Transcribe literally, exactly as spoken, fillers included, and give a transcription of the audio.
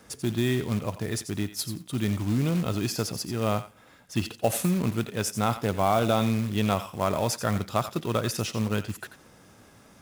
S P D und auch der S P D zu, zu den Grünen? Also ist das aus Ihrer Sicht offen und wird erst nach der Wahl dann je nach Wahlausgang betrachtet oder ist das schon relativ